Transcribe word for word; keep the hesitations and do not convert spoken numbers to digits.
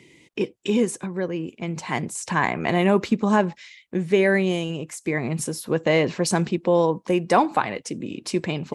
it is a really intense time. And I know people have varying experiences with it. For some people, they don't find it to be too painful.